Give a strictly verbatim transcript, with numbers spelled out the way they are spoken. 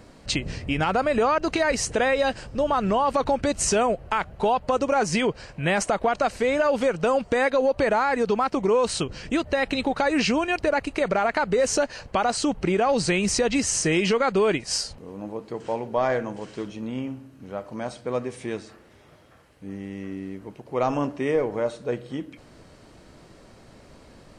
E nada melhor do que a estreia numa nova competição, a Copa do Brasil. Nesta quarta-feira, o Verdão pega o Operário do Mato Grosso e o técnico Caio Júnior terá que quebrar a cabeça para suprir a ausência de seis jogadores. Eu não vou ter o Paulo Baier, não vou ter o Dininho, já começo pela defesa. E vou procurar manter o resto da equipe.